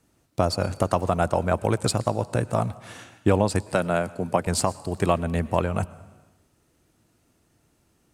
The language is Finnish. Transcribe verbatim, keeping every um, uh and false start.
pääsee tai tavoita näitä omia poliittisia tavoitteitaan, jolloin sitten kumpaakin sattuu tilanne niin paljon, että